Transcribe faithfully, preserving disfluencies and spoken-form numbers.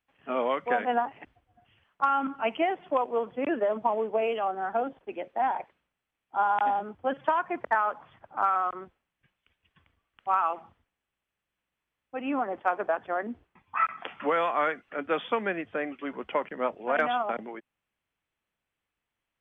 Oh, okay. Well, then I, um, I guess what we'll do then while we wait on our host to get back, um, let's talk about, um, wow, what do you want to talk about, Jordan? Well, I, there's so many things we were talking about last time. We